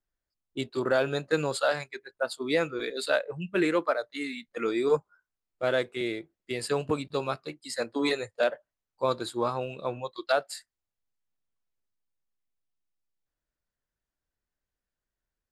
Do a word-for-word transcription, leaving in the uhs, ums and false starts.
y tú realmente no sabes en qué te estás subiendo. O sea, es un peligro para ti y te lo digo para que pienses un poquito más que quizá en tu bienestar cuando te subas a un, a un mototaxi.